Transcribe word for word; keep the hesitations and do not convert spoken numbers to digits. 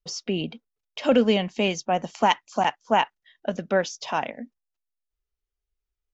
speed, totally unfazed by the flap, flap, flap of the burst tire.